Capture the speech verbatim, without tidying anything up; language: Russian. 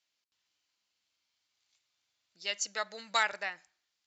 я тебя бумбарда